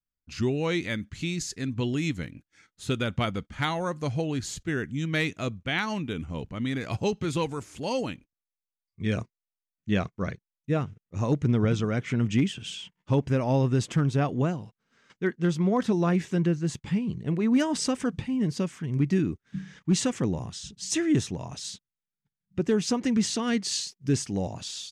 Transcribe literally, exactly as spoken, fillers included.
joy and peace in believing, so that by the power of the Holy Spirit you may abound in hope. I mean, hope is overflowing. Yeah. Yeah, right. Yeah. Hope in the resurrection of Jesus. Hope that all of this turns out well. There, there's more to life than to this pain. And we, we all suffer pain and suffering. We do. We suffer loss, serious loss. But there's something besides this loss